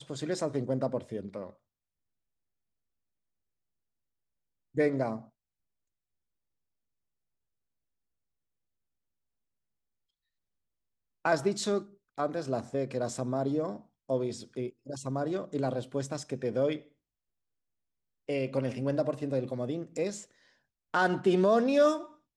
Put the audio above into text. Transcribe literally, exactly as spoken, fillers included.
posibles al cincuenta por ciento. Venga, has dicho antes la C, que era Samario, Obis, y, era Samario, y las respuestas que te doy eh, con el cincuenta por ciento del comodín es antimonio,